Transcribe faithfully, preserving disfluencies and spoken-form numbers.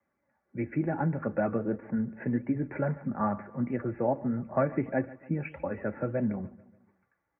Wie viele andere Berberitzen findet diese Pflanzenart und ihre Sorten häufig als Ziersträucher Verwendung.